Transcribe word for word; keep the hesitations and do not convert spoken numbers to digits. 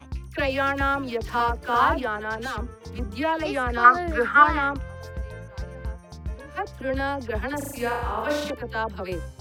त्रयाणां यथा कार्यानानां विद्यालयानां गृहाणां ऋणग्रहणस्य आवश्यकता भवेत्।